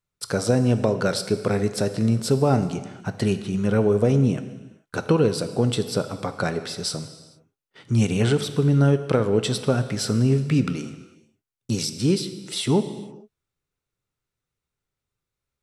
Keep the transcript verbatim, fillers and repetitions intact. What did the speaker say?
Сказание болгарской прорицательницы Ванги о Третьей мировой войне, которая закончится апокалипсисом. Не реже вспоминают пророчества, описанные в Библии. И здесь все.